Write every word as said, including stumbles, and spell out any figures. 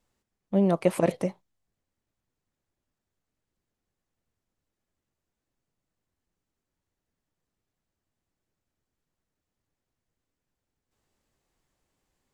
Uy, no, qué fuerte.